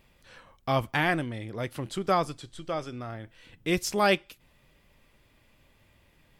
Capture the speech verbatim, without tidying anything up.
of anime, like from two thousand to two thousand nine, it's like